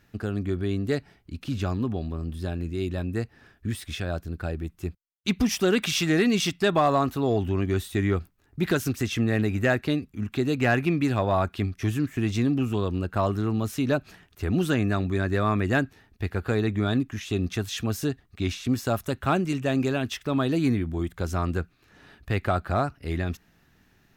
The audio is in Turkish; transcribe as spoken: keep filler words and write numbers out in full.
Ankara'nın göbeğinde iki canlı bombanın düzenlediği eylemde yüz kişi hayatını kaybetti. İpuçları kişilerin IŞİD'le bağlantılı olduğunu gösteriyor. bir Kasım seçimlerine giderken ülkede gergin bir hava hakim. Çözüm sürecinin buzdolabında kaldırılmasıyla Temmuz ayından bu yana devam eden P K K ile güvenlik güçlerinin çatışması geçtiğimiz hafta Kandil'den gelen açıklamayla yeni bir boyut kazandı. P K K eylem